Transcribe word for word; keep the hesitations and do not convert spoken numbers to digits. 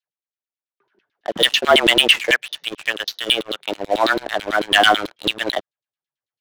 Additionally, many strips feature the city looking worn and run down even